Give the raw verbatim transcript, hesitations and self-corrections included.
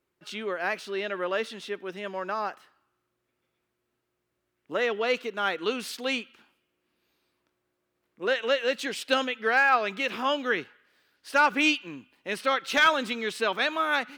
you are actually in a relationship with Him or not. Lay awake at night, lose sleep. Let, let, let your stomach growl and get hungry. Stop eating and start challenging yourself. Am I